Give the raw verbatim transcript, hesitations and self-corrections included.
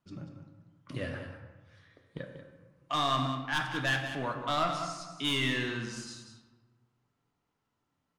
isn't it? Yeah. Yeah. yeah. Um, after that for us is